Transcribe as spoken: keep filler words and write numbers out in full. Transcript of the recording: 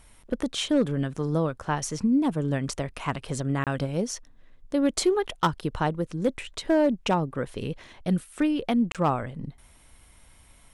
But the children of the lower classes never learnt their catechism nowadays. They were too much occupied with literature, geography, and free and drawing.